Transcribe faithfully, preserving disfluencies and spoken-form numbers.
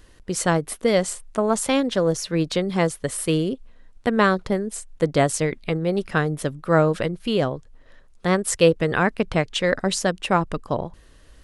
Besides this, the Los Angeles region has the sea, the mountains, the desert, and many kinds of grove and field. Landscape and architecture are subtropical.